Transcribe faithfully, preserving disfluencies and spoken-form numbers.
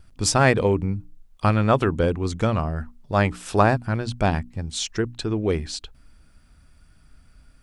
Beside Odin, on another bed, was Gunnar, lying flat on his back and stripped to the waist.